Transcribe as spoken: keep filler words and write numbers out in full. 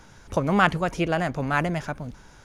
ผมต้องมาทุกอาทิตย์แล้วเนี่ยผมมาได้ไหมครับผม